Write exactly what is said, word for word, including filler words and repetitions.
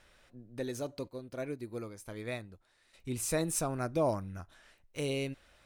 dell'esatto contrario di quello che sta vivendo, il senza una donna. E